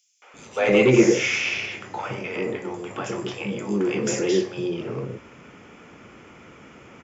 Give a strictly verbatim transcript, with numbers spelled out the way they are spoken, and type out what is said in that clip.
But at the end he's like, shh, quiet, you know, people are looking at you, don't embarrass me, you know.